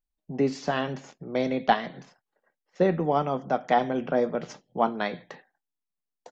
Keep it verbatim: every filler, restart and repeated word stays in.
This sands many times, said one of the camel drivers one night.